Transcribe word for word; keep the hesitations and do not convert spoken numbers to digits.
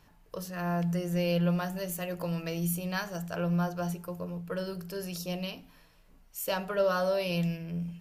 O sea, desde lo más necesario como medicinas hasta lo más básico como productos de higiene, se han probado en